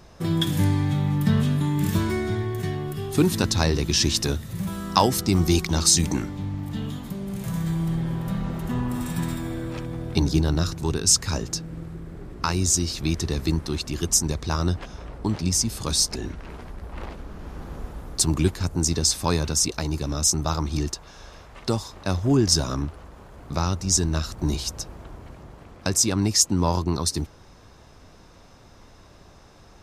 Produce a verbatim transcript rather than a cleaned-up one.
Fünfter Teil der Geschichte: Auf dem Weg nach Süden. In jener Nacht wurde es kalt. Eisig wehte der Wind durch die Ritzen der Plane und ließ sie frösteln. Zum Glück hatten sie das Feuer, das sie einigermaßen warm hielt. Doch erholsam war diese Nacht nicht. Als sie am nächsten Morgen aus dem